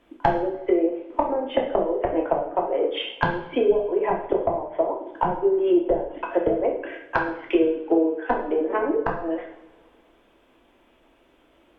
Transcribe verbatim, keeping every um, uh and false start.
I would say come and check out Technical College and see what we have to offer. I believe that academics and skills go hand in hand, and